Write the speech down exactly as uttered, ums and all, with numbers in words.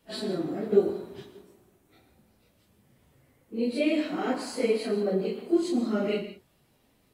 प्रश्न नंबर दो, नीचे हाथ से संबंधित कुछ मुहावरे